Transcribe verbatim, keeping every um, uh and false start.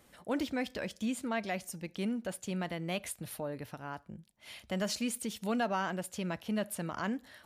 Und ich möchte euch diesmal gleich zu Beginn das Thema der nächsten Folge verraten. Denn das schließt sich wunderbar an das Thema Kinderzimmer an